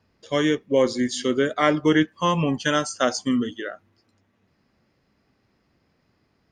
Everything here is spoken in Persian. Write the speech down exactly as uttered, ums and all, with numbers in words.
های بازدید شده الگوریتم‌ها ممکن است تصمیم بگیرند